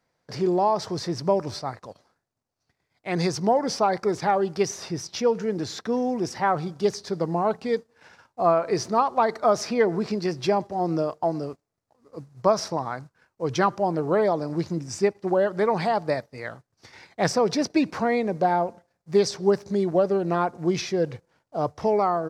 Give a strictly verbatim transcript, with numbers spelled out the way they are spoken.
he lost was his motorcycle. And his motorcycle is how he gets his children to school, is how he gets to the market. Uh, it's not like us here. We can just jump on the on the bus line or jump on the rail and we can zip to wherever. They don't have that there. And so just be praying about this with me, whether or not we should uh, pull our